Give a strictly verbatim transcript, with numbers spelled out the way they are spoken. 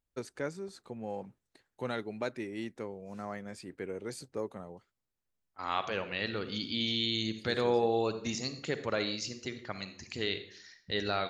los casos como con algún batidito o una vaina así, pero el resto todo con agua. Ah, pero Melo, y, y Sí, sí, sí. pero dicen que por ahí científicamente que el